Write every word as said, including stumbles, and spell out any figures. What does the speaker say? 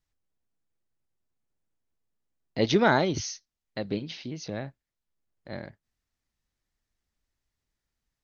É demais. É bem difícil, é. É.